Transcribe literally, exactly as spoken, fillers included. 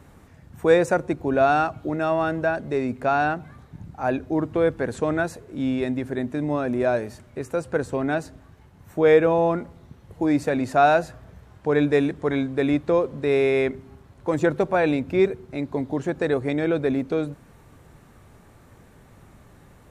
Fue desarticulada una banda dedicada al hurto de personas y en diferentes modalidades. Estas personas fueron judicializadas por el, del, por el delito de concierto para delinquir en concurso heterogéneo de los delitos